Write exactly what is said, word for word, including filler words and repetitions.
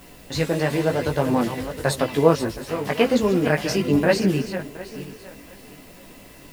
Que ens arriba de tot el món, respectuosa. Aquest és un requisit imprescindible.